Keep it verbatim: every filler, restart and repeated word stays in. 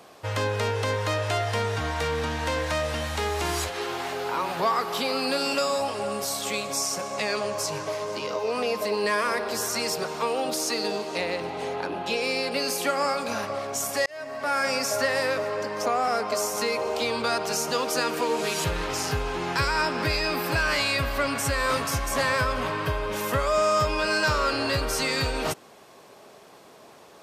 Walking alone, the streets are empty. The only thing I can see is my own silhouette. I'm getting stronger, step by step. The clock is ticking, but there's no time for regrets. I've been flying from town to town, from London to